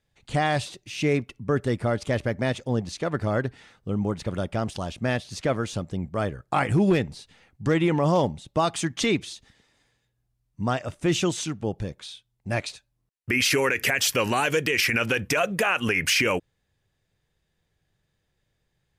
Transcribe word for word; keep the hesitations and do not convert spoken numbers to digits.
Cast-shaped birthday cards, cashback match, only Discover card. Learn more at discover.com slash match. Discover something brighter. All right, who wins? Brady and Mahomes, Bucs or Chiefs? My official Super Bowl picks. Next. Be sure to catch the live edition of the Doug Gottlieb Show